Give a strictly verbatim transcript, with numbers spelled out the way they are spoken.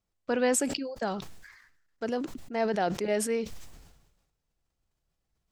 पर वैसा क्यों था? मतलब मैं बताती हूँ ऐसे।